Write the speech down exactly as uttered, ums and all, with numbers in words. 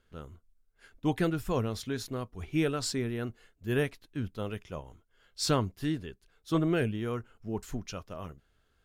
Då kan du förhandslyssna på hela serien direkt utan reklam, samtidigt som det möjliggör vårt fortsatta arbete.